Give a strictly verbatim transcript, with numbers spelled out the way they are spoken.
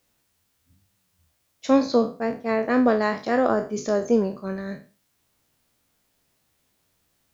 چون صحبت کردن با لهجه رو عادی‌سازی می‌کنن.